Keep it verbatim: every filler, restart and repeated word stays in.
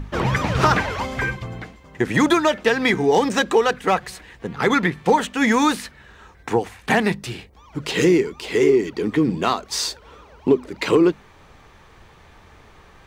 Ha! If you do not tell me who owns the cola trucks, then I will be forced to use profanity. Okay, okay, don't go nuts. Look, the cola...